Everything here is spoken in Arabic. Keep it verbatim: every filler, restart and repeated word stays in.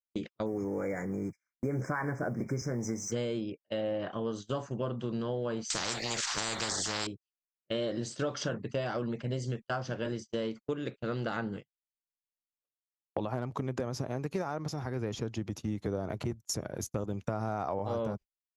او يعني ينفعنا في ابلكيشنز ازاي، آه، اوظفه برضو ان هو يساعدني في حاجه ازاي، الاستراكشر بتاعه، الميكانيزم بتاعه شغال ازاي، كل الكلام ده عنه يعني. والله احنا ممكن نبدا مثلا، يعني انت كده عارف مثلا حاجه زي شات جي بي تي كده، انا اكيد استخدمتها او حتى اه